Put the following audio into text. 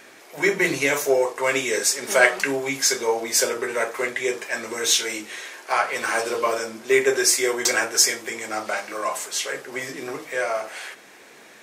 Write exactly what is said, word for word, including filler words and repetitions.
We've been here for twenty years. In mm-hmm. fact, two weeks ago, we celebrated our twentieth anniversary uh, in Hyderabad, and later this year, we're going to have the same thing in our Bangalore office, right? We, in, uh,